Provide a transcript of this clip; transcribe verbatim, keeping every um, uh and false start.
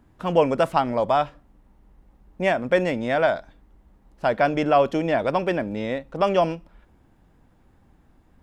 ข้างบนก็จะฟังเราปะเนี่ยมันเป็นอย่างนี้แหละสายการบินเราจูเนียร์ก็ต้องเป็นอย่างนี้ก็ต้องยอม